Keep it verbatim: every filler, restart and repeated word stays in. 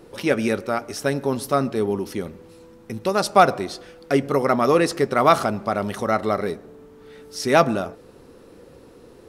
La tecnología abierta está en constante evolución. En todas partes hay programadores que trabajan para mejorar la red. Se habla